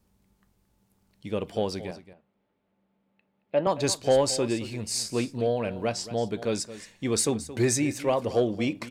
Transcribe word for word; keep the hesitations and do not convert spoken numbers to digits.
You got to pause again. And not just pause so that you can sleep more and rest more because you were so busy throughout the whole week